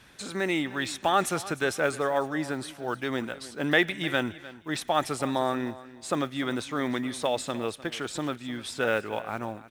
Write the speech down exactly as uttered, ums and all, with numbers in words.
as many responses to this as there are reasons for doing this. And maybe even responses among some of you in this room when you saw some of those pictures. Some of you said, well, I don't